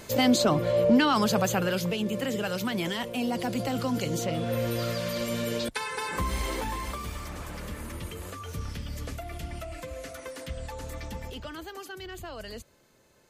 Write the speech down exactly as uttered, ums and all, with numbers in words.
Ascenso. No vamos a pasar de los veintitrés grados mañana en la capital conquense. Y conocemos también hasta ahora el